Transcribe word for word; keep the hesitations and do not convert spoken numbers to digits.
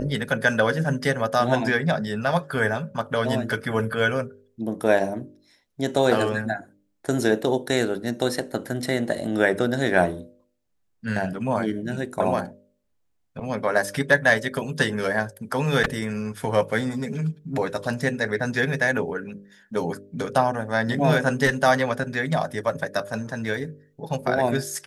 nhìn nó còn cân đối chứ thân trên mà to, Đúng thân dưới không? nhỏ nhìn nó mắc cười lắm, mặc đồ Đúng nhìn rồi, cực kỳ buồn cười luôn. buồn cười lắm. Như tôi thật ra Ừ, là thân dưới tôi ok rồi nên tôi sẽ tập thân trên, tại người tôi nó hơi gầy. ừ, Đấy, đúng rồi. nhìn nó hơi Đúng rồi, cò. đúng rồi, gọi là skip leg day chứ cũng tùy người ha. Có người thì phù hợp với những buổi tập thân trên tại vì thân dưới người ta đủ đủ đủ to rồi, và Đúng những người rồi, thân trên to nhưng mà thân dưới nhỏ thì vẫn phải tập thân thân dưới, cũng không đúng phải là cứ rồi.